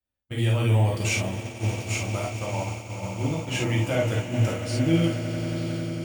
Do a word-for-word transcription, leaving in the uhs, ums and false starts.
meg ilyen nagyon óvatosan, óvatosan bántam a, a dolgot, és ahogy teltek, múltak az idők,